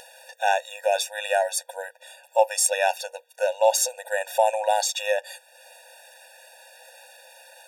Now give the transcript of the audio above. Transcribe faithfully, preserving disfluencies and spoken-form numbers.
uh, you guys really are as a group. Obviously, after the, the loss in the grand final last year,